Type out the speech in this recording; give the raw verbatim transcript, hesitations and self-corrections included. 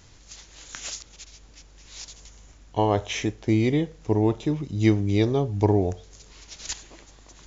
а четыре против евгена бро